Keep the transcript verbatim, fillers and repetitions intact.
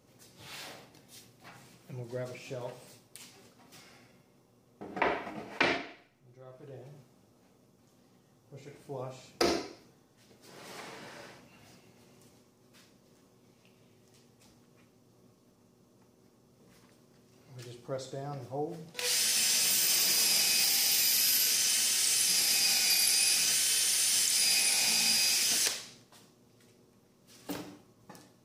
And we'll grab a shelf and drop it in. Push it flush. We just press down and hold.